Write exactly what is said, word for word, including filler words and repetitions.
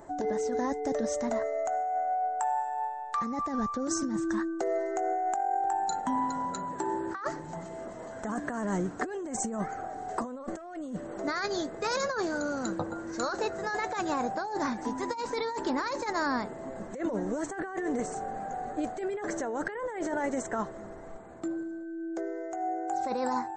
った場所があったとしたら、あなたはどうしますか？だから行くんですよ、この塔に。何言ってるのよ。小説の中にある塔が実在するわけないじゃない。でも噂があるんです。行ってみなくちゃわからないじゃないですか。それは